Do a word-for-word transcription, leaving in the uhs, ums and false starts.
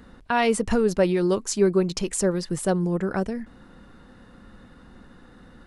I suppose by your looks you are going to take service with some lord or other?